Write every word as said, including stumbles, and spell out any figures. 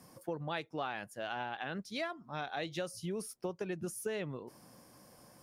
for my clients, uh, and yeah, I, I just use totally the same.